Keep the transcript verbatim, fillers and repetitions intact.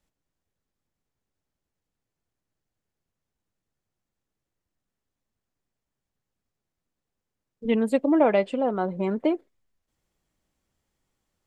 Yo no sé cómo lo habrá hecho la demás gente,